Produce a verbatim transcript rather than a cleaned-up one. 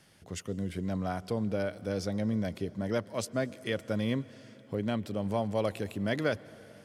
okoskodni, úgyhogy nem látom, de, de ez engem mindenképp meglep. Azt megérteném, hogy nem tudom, van valaki, aki megvett